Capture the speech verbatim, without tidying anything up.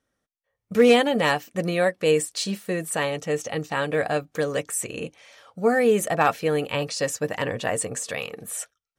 Brianna Neff, the New York-based chief food scientist and founder of Brelixi, worries about feeling anxious with energizing strains.